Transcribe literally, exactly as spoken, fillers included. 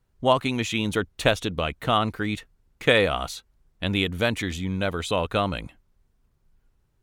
Walking machines are tested by concrete, chaos, and the adventures you never saw coming.